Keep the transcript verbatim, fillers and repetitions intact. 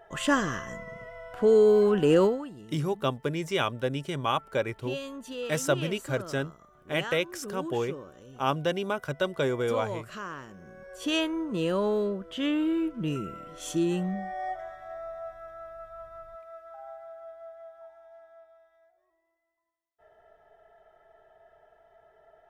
इहो कंपनी जी आमदनी खे माप करे थो ऐं सभिनी ख़र्चनि ऐं टैक्स खां पोइ आमदनी मां ख़तमु कयो वियो आहे।